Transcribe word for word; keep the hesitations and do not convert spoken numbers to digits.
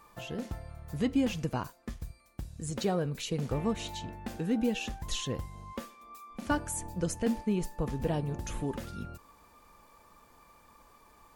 wybierz dwa. Z działem księgowości wybierz trzy. Faks dostępny jest po wybraniu czwórki.